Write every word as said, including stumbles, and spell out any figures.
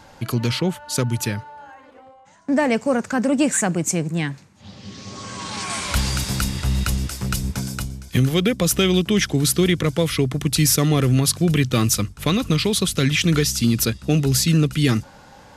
и Колдашов. События. Далее коротко о других событиях дня. эм вэ дэ поставила точку в истории пропавшего по пути из Самары в Москву британца. Фанат нашелся в столичной гостинице. Он был сильно пьян.